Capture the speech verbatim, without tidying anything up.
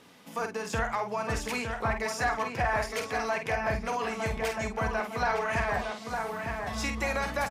For dessert, I want it sweet like a sour patch, looking like a magnolia when you wear that flower hat. She think that that's